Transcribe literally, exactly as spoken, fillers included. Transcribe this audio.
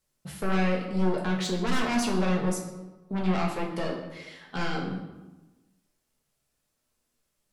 before you actually went out west, or when it was when you were offered the um,